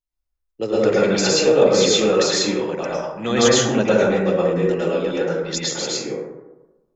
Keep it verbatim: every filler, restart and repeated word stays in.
La determinació de l'acció d'acció, però, no és completament dependent de la via d'administració.